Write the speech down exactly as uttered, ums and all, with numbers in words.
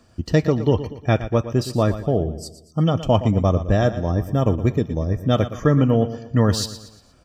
You take a look at what this life holds. I'm not talking about a bad life, not a wicked life, not a criminal, nor a